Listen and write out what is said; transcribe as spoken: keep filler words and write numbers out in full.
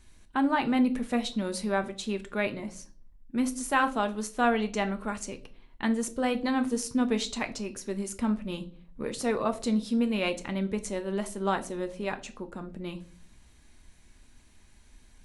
Unlike many professionals who have achieved greatness, Mister Southard was thoroughly democratic and displayed none of the snobbish tactics with his company, which so often humiliate and embitter the lesser lights of a theatrical company.